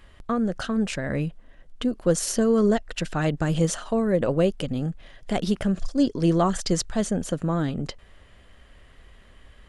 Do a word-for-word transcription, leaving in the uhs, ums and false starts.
On the contrary, Duke was so electrified by his horrid awakening that he completely lost his presence of mind.